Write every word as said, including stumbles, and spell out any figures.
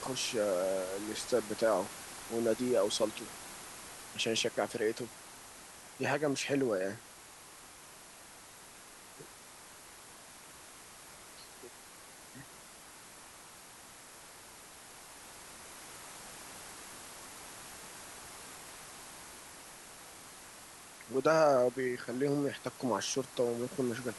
خش الاستاد بتاعه وناديه او صالته عشان يشجع فرقته. دي حاجة مش حلوة يعني. وده بيخليهم يحتكوا مع الشرطة وممكن مشاكل